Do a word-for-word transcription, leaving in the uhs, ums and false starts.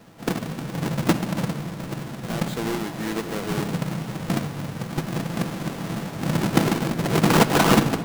Absolutely beautiful here.